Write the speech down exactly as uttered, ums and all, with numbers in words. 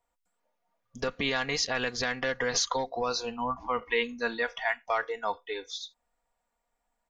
The pianist Alexander Dreskowk was renowned for playing the left hand part in octaves.